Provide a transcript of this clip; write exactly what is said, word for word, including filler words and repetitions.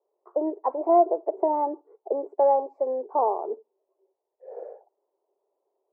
In, have you heard of the term inspiration porn?